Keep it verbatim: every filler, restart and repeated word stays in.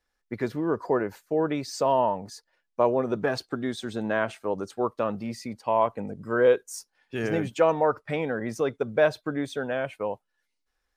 because we recorded forty songs by one of the best producers in Nashville that's worked on D C Talk and The Grits. Dude. His name's John Mark Painter. He's like the best producer in Nashville.